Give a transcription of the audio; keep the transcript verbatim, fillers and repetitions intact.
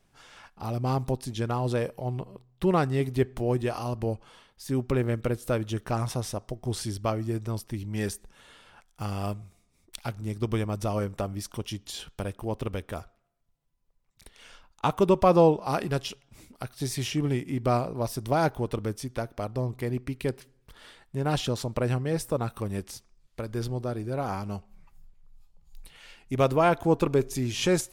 Ale mám pocit, že naozaj on tu na niekde pôjde, alebo si úplne viem predstaviť, že Kansas sa pokusí zbaviť jedno z tých miest, a ak niekto bude mať záujem tam vyskočiť pre quarterbacka. Ako dopadol, a ináč, ak ste si všimli, iba vlastne dvaja quarterbacki, tak pardon, Kenny Pickett, nenašiel som pre ňo miesto nakoniec, pre Desmonda Riddera, áno. Iba dvaja quarterbacki, šesť